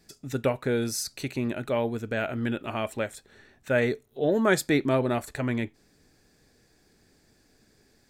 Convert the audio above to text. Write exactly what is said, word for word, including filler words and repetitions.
the Dockers kicking a goal with about a minute and a half left. They almost beat Melbourne after coming